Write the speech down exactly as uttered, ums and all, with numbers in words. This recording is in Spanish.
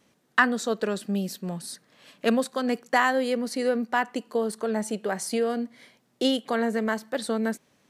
a nosotros mismos. Hemos conectado y hemos sido empáticos con la situación y con las demás personas.